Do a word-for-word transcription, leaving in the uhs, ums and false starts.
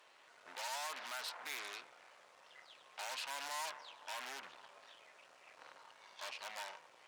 God must be asama anud, asama